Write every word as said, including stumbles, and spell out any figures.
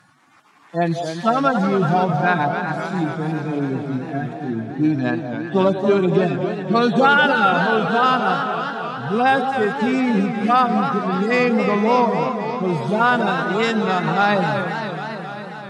And some of you held back to see if anybody was going to actually do that. So let's do it again. Hosanna, Hosanna. Blessed is he who comes in the name of the Lord. Hosanna in the highest.